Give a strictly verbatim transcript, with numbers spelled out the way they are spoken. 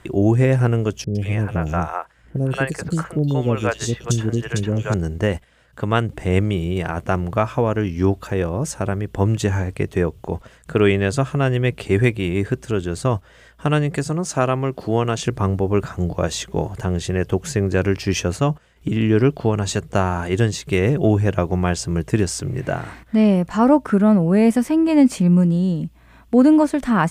오해하는 것 중에 하나가 하나님께서 큰 꿈을 가지시고 천지를 창조하셨는데 그만 뱀이 아담과 하와를 유혹하여 사람이 범죄하게 되었고 그로 인해서 하나님의 계획이 흐트러져서 하나님께서는 사람을 구원하실 방법을 강구하시고 당신의 독생자를 주셔서 인류를 구원하셨다. 이런 식의 오해라고 말씀을 드렸습니다. 네, 바로 그런 오해에서 생기는 질문이 모든 것을 다